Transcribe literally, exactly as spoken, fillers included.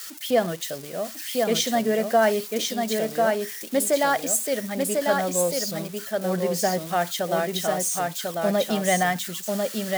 piyano çalıyor. Piyano yaşına çalıyor. göre gayet yaşına göre çalıyor. gayet mesela çalıyor. isterim hani Mesela bir kanal isterim olsun. Hani bir kanal orada olsun. güzel parçalar orada güzel parçalar ona çalsın. imrenen çocuk ona imrenen